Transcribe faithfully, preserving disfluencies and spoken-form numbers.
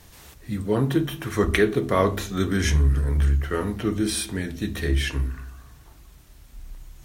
He wanted to forget about the vision and return to this meditation.